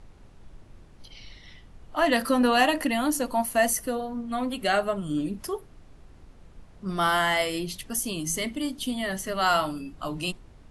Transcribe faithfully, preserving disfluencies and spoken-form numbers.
Olha, quando eu era criança, eu confesso que eu não ligava muito, mas, tipo assim, sempre tinha, sei lá, um- alguém.